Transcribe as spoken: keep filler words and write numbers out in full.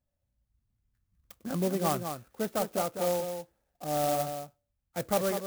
Now moving on. Christoph Jocko, uh, I probably